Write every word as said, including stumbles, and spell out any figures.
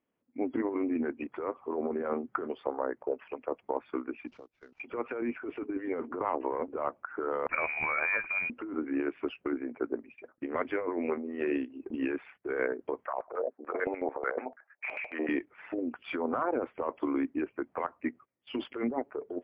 În primul rând inedită. România încă nu s-a mai confruntat cu astfel de situație. Situația riscă să devină gravă dacă întârzie să-și prezinte demisia. Imaginea României este pătată, vrem, nu vrem, și funcționarea statului este practic suspendată. O